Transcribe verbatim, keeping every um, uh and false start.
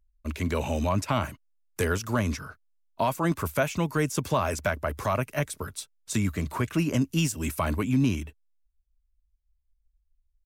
one can go home on time. There's Grainger, offering professional-grade supplies backed by product experts so you can quickly and easily find what you need.